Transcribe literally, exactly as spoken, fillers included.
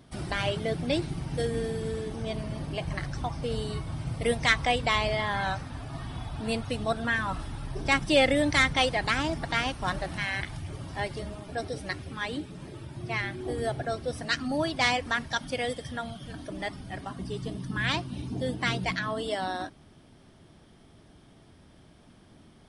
Đài lực ní cứ miền lệ nạ coffee rương ca cây đài là miền phi môn màu chắc chia rương ca cây là đáy và đáy còn là thà chừng đâu tôi nặng mấy chà từ bắt đầu tôi nặng mũi đài ban cặp chia rơi từ nông cầm nứt bảo chia chừng máy từ tay ta ao